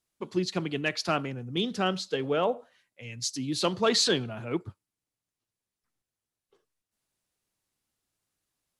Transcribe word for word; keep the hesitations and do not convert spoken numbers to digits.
But please come again next time. And in the meantime, stay well and see you someplace soon, I hope.